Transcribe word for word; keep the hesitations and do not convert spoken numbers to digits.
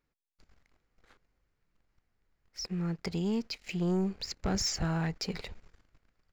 смотреть фильм спасатель